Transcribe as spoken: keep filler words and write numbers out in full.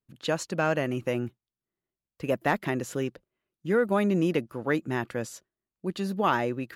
just about anything. To get that kind of sleep, you're going to need a great mattress, which is why we